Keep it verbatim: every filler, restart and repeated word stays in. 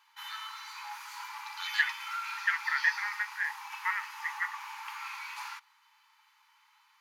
Pero, pero literalmente van a sus cincuenta.